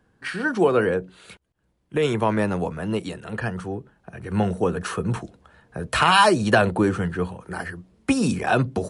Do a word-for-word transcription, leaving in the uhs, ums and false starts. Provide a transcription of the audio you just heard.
执着的人。另一方面呢，我们呢也能看出啊、呃，这孟获的淳朴。呃，他一旦归顺之后，那是必然不